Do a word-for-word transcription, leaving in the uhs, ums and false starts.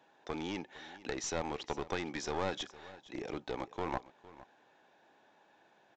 الوطنيين ليس مرتبطين بزواج ليرد ماكرون.